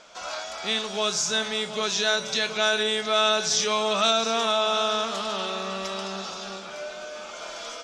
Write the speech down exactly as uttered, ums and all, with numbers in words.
این غصه می کشد که قریب از شوهرم